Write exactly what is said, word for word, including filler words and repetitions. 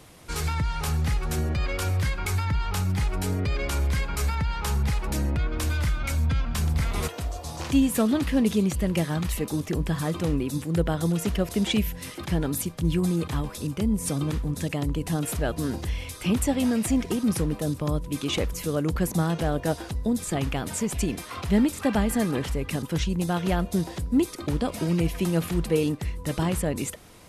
Die Sonnenkönigin ist ein Garant für gute Unterhaltung. Neben wunderbarer Musik auf dem Schiff kann am siebten Juni auch in den Sonnenuntergang getanzt werden. Tänzerinnen sind ebenso mit an Bord wie Geschäftsführer Lukas Marberger und sein ganzes Team. Wer mit dabei sein möchte, kann verschiedene Varianten mit oder ohne Fingerfood wählen. Dabei sein ist